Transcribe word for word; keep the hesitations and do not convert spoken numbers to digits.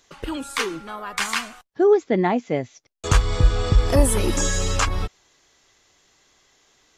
No, I don't. Who is the nicest? Uzi.